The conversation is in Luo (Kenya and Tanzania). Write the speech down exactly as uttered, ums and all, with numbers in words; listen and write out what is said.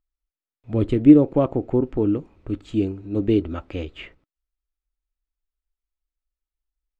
Boche biro kwako kor polo to chieng' nobed makech.